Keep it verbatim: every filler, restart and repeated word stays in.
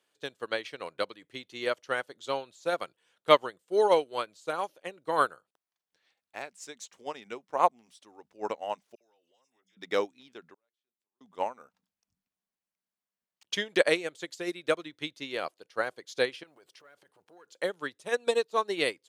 Information on W P T F Traffic Zone seven, covering four oh one South and Garner. At six twenty, no problems to report on four oh one. We're good to go either direction through Garner. Tune to A M six eighty W P T F, the traffic station with traffic reports every ten minutes on the eights.